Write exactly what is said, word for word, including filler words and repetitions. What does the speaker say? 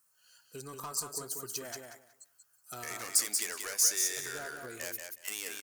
There's no consequence for Jack. Uh, yeah, you don't see him get arrested exactly. or have any of